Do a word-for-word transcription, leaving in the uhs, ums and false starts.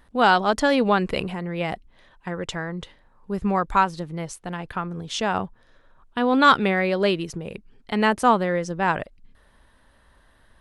"Well, I'll tell you one thing, Henriette," I returned, with more positiveness than I commonly show. "I will not marry a lady's maid, and that's all there is about it."